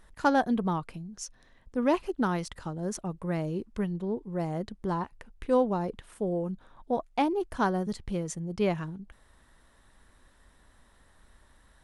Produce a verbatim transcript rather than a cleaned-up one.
Colour and markings. The recognised colours are grey, brindle, red, black, pure white, fawn, or any colour that appears in the Deerhound.